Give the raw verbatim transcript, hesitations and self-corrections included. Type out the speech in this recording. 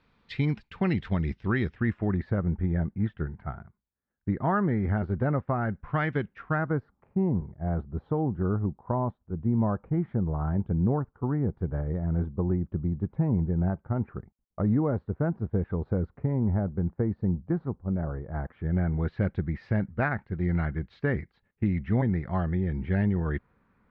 eighteenth, twenty twenty-three at three forty-seven p.m. Eastern Time. The Army has identified Private Travis King as the soldier who crossed the demarcation line to North Korea today and is believed to be detained in that country. A U S defense official says King had been facing disciplinary action and was set to be sent back to the United States. He joined the Army in January